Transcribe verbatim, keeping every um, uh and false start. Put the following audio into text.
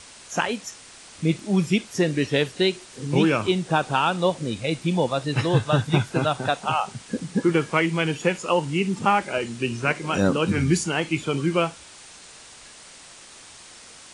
Zeit mit U siebzehn beschäftigt, nicht oh ja. in Katar, noch nicht. Hey Timo, was ist los? Was fliegst du nach Katar? Du, das frage ich meine Chefs auch jeden Tag eigentlich. Ich sage immer, ja. Leute, wir müssen eigentlich schon rüber.